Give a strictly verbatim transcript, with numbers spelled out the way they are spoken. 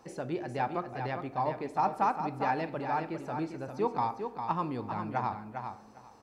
सभी अध्यापक अध्यापिकाओं के साथ साथ विद्यालय परिवार के सभी सदस्यों का अहम योगदान रहा।